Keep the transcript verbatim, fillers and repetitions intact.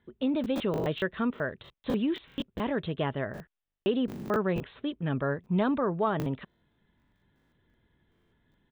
individualize your comfort so you sleep better together. J D Power ranked Sleep Number number one in